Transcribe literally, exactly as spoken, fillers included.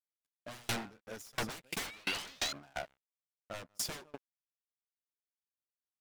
And uh, so they can't rely on that. Uh, so